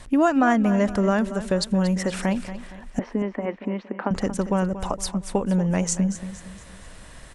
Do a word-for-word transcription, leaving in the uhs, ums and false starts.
"You won't mind being left alone for the first morning," said Frank, as soon as they had finished the contents of one of the pots from Fortnum and Mason's.